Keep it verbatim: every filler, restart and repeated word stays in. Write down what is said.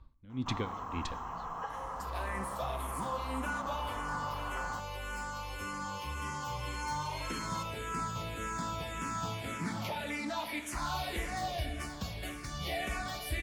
No need to go into details. Italien!